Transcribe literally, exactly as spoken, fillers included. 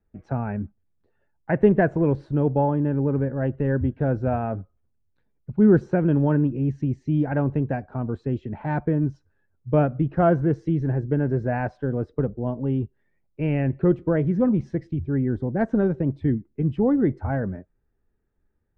time. I think that's a little snowballing it a little bit right there, because uh, if we were seven and one in the A C C, I don't think that conversation happens. But because this season has been a disaster, let's put it bluntly, and Coach Bray, he's going to be sixty-three years old. That's another thing too. Enjoy retirement.